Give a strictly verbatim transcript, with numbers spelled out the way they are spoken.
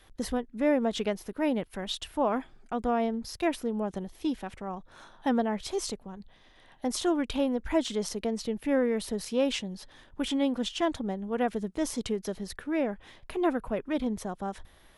This went very much against the grain at first, for, although I am scarcely more than a thief after all, I am an artistic one, and still retain the prejudice against inferior associations, which an English gentleman, whatever the vicissitudes of his career, can never quite rid himself of.